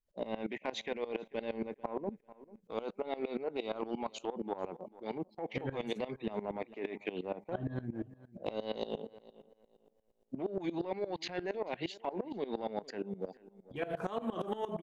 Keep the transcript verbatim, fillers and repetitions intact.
Ee, birkaç kere öğretmen evinde kaldım. Öğretmen evlerinde de yer bulmak zor bu arada. Onu çok çok Evet. önceden planlamak gerekiyor zaten. Aynen öyle. Ee, Bu uygulama otelleri var. Hiç kaldın mı uygulama otelinde? Ya kalmadım ama